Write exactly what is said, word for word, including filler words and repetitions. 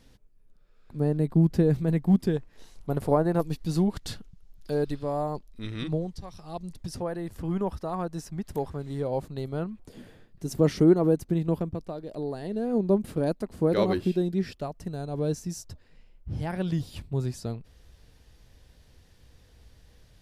meine gute, meine gute, meine Freundin hat mich besucht. Äh, die war mhm. Montagabend bis heute früh noch da. Heute ist Mittwoch, wenn wir hier aufnehmen. Das war schön, aber jetzt bin ich noch ein paar Tage alleine und am Freitag fahre ich dann auch wieder in die Stadt hinein. Aber es ist herrlich, muss ich sagen.